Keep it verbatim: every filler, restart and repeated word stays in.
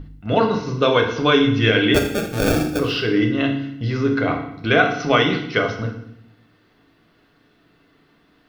Можно создавать свои диалекты для расширения языка, для своих частных